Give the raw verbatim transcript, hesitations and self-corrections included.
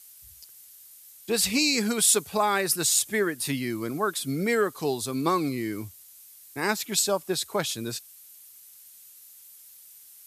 Does he who supplies the Spirit to you and works miracles among you, now ask yourself this question, this